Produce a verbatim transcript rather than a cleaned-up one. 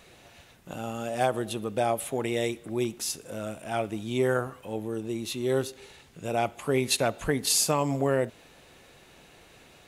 uh, average of about forty-eight weeks uh, out of the year over these years that I preached. I preached somewhere